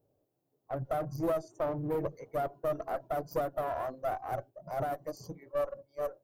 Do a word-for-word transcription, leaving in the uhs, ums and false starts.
Artaxias founded a capital at Taxata on the Arachus River near